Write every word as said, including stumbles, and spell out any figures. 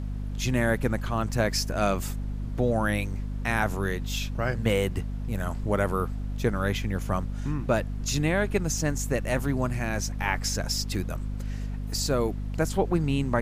generic in the context of boring, average, right. mid, you know, whatever generation you're from, mm. but generic in the sense that everyone has access to them. So that's what we mean by